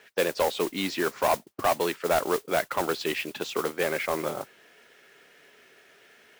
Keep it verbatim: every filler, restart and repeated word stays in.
then it's also easier for, probably for that that conversation to sort of vanish on the